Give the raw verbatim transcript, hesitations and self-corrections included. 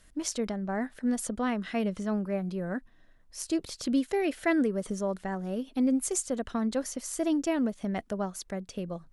Mister Dunbar, from the sublime height of his own grandeur, stooped to be very friendly with his old valet, and insisted upon Joseph sitting down with him at the well-spread table.